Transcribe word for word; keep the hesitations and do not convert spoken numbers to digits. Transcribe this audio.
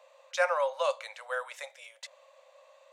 general look into where we think the ut-